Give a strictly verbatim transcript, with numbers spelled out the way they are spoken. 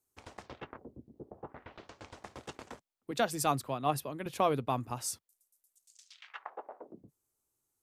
Which actually sounds quite nice, but I'm going to try with a band pass.